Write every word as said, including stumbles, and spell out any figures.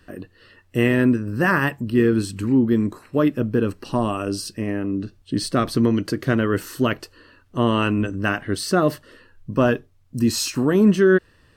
And that gives Dwugin quite a bit of pause, and she stops a moment to kind of reflect on that herself. But the stranger